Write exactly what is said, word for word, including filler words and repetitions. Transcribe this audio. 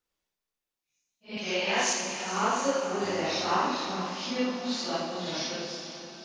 In der ersten Phase wurde der Stand von vier Boostern unterstützt.